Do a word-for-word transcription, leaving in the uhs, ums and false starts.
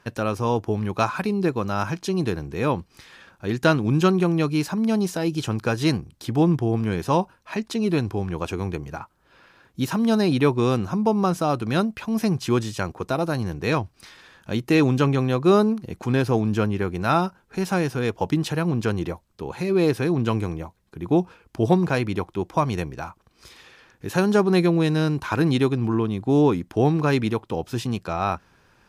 따라서 보험료가 할인되거나 할증이 되는데요. 일단 운전 경력이 삼 년이 쌓이기 전까진 기본 보험료에서 할증이 된 보험료가 적용됩니다. 이 삼 년의 이력은 한 번만 쌓아두면 평생 지워지지 않고 따라다니는데요. 이때 운전 경력은 군에서 운전 이력이나 회사에서의 법인 차량 운전 이력, 또 해외에서의 운전 경력, 그리고 보험 가입 이력도 포함이 됩니다. 사연자분의 경우에는 다른 이력은 물론이고 이 보험 가입 이력도 없으시니까